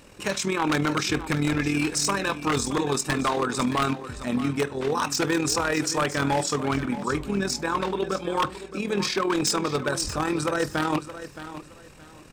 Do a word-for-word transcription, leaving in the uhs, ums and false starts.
Catch me on my membership community. Sign up for as little as ten dollars a month, and you get lots of insights, like I'm also going to be breaking this down a little bit more, even showing some of the best times that I found.